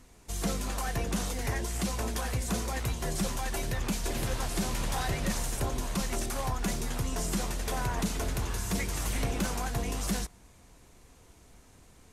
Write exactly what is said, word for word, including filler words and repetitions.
Somebody put your hands, somebody, somebody, that somebody that makes you feel like somebody. There's somebody strong and you need somebody. Six feet on my knees.